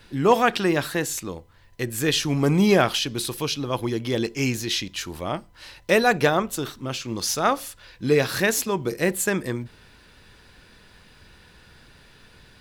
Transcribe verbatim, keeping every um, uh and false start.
לא רק לייחס לו את זה שהוא מניח שבסופו של דבר הוא יגיע לאיזושהי תשובה, אלא גם צריך משהו נוסף, לייחס לו בעצם